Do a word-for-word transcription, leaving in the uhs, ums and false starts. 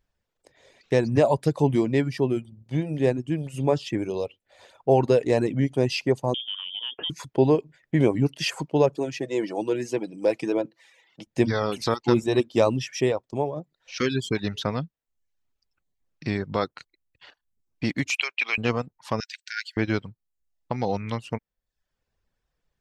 Yani ne atak oluyor ne bir şey oluyor. Dün yani dümdüz maç çeviriyorlar. Orada yani büyük bir şike falan futbolu bilmiyorum. Yurt dışı futbolu hakkında bir şey diyemeyeceğim. Onları izlemedim. Belki de ben gittim Ya Türk futbolu zaten izleyerek yanlış bir şey yaptım ama şöyle söyleyeyim sana. Ee, bak, bir üç dört yıl önce ben fanatik takip ediyordum. Ama ondan sonra